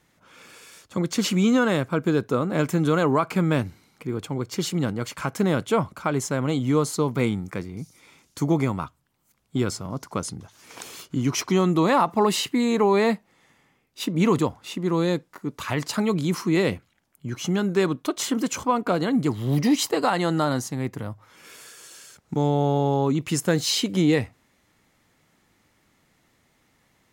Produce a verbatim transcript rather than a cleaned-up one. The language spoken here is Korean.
천구백칠십이 년에 발표됐던 엘튼 존의 록앤맨, 그리고 천구백칠십이 년 역시 같은 해였죠. 칼리 사이먼의 You're So Vain까지 두 곡의 음악 이어서 듣고 왔습니다. 이 육십구 년도에 아폴로 십일 호의 십일 호죠. 십일 호의 그 달 착륙 이후에 육십 년대부터 칠십 년대 초반까지는 이제 우주 시대가 아니었나 하는 생각이 들어요. 뭐 이 비슷한 시기에